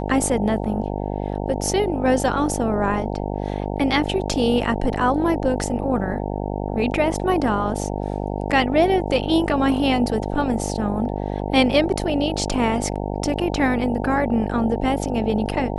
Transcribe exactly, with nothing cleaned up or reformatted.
I said nothing, but soon Rosa also arrived, and after tea I put all my books in order, redressed my dolls, got rid of the ink on my hands with pumice stone, and in between each task took a turn in the garden on the passing of any coat.